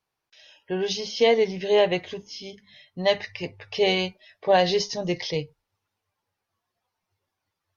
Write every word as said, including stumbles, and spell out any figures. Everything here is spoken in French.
Le logiciel est livré avec l'outil NetKey pour la gestion des clés.